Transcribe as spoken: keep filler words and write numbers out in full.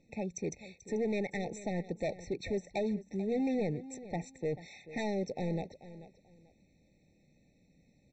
to Women Outside the Box, which was a brilliant festival held on